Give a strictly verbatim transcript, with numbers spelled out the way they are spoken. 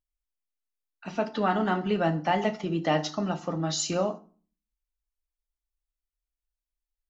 efectuant un ampli ventall d'activitats com la formació